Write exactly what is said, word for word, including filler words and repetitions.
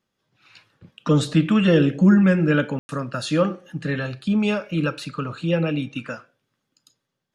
Constituye el culmen de la confrontación entre la alquimia y la psicología analítica.